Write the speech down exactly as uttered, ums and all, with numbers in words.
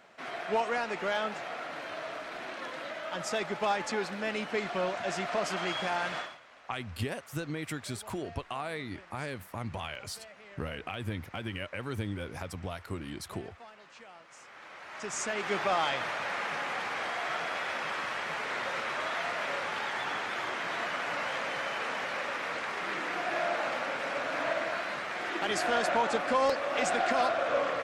walk around the ground and say goodbye to as many people as he possibly can. I get that Matrix is cool, but I, I have, I'm biased, right? I think, I think everything that has a black hoodie is cool. Final chance to say goodbye. And his first port of call is the Cup.